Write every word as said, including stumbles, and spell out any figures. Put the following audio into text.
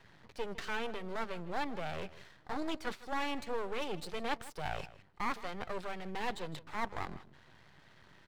acting kind and loving one day, only to fly into a rage the next day, often over an imagined problem.